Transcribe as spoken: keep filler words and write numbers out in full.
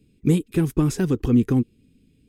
Mais quand vous pensez à votre premier compte,